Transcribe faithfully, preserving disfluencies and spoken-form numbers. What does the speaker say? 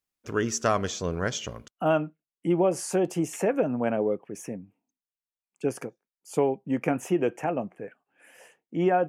three-star Michelin restaurant. And he was thirty-seven when I worked with him. Just got, so you can see the talent there. He had